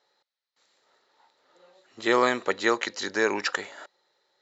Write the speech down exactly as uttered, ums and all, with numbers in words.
делаем поделки три дэ ручкой